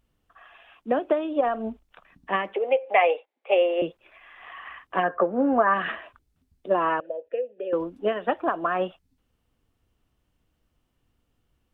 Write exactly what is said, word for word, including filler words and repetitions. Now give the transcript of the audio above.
Nói tới um, à, chủ nhật này thì à, cũng à, là một cái điều rất là may.